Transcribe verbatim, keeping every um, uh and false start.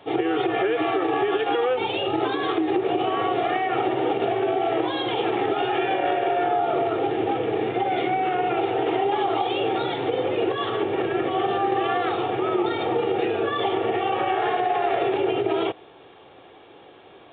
Here's a pitch from Kid Icarus.